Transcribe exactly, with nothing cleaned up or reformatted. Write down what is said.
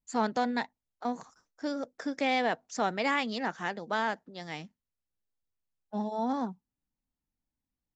สอนตอนไหนอ๋อคือคือแกแบบสอนไม่ได้อย่างนี้เหรอคะหรือว่ายังไงอ๋อ